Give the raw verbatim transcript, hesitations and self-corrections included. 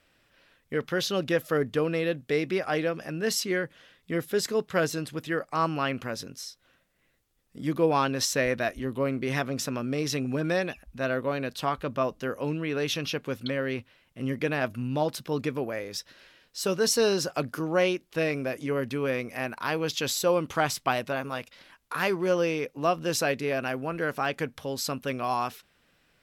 your personal gift for a donated baby item, and this year, your physical presence with your online presence. You go on to say that you're going to be having some amazing women that are going to talk about their own relationship with Mary, and you're going to have multiple giveaways. So this is a great thing that you are doing, and I was just so impressed by it that I'm like, I really love this idea, and I wonder if I could pull something off.